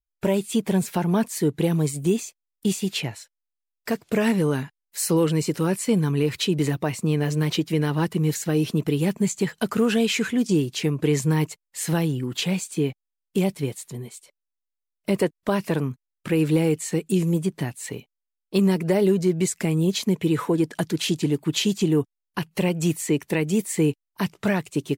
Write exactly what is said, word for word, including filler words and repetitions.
пройти трансформацию прямо здесь и сейчас. Как правило, в сложной ситуации нам легче и безопаснее назначить виноватыми в своих неприятностях окружающих людей, чем признать свои участие и ответственность. Этот паттерн проявляется и в медитации. Иногда люди бесконечно переходят от учителя к учителю, от традиции к традиции, от практики к